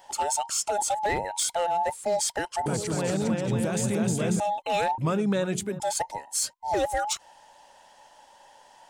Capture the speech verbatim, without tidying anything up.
It is extensively spanning the full spectrum of planning, investing, investing, money management disciplines. Leverage